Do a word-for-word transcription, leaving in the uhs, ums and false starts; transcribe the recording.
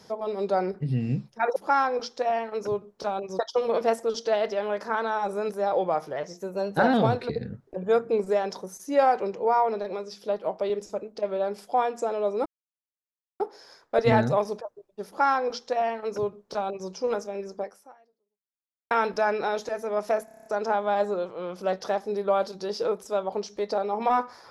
und dann Mhm. kann ich Fragen stellen und so. Dann so schon festgestellt, die Amerikaner sind sehr oberflächlich. Die sind sehr Ah, freundlich, okay. wirken sehr interessiert und wow. Und dann denkt man sich vielleicht auch bei jedem zweiten, der will dein Freund sein oder so, ne? Weil die halt Ja. auch so persönliche Fragen stellen und so dann so tun, als wären die super excited. Ja, und dann äh, stellst du aber fest, dann teilweise, äh, vielleicht treffen die Leute dich äh, zwei Wochen später nochmal